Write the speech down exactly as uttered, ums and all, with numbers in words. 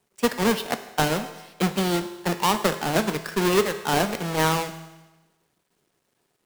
take ownership of and be an author of and a creator of, and now